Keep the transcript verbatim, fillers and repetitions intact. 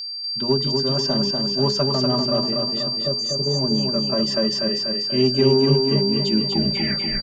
同日朝に大阪難波で出発セレモニーが開催され、営業運転で急行。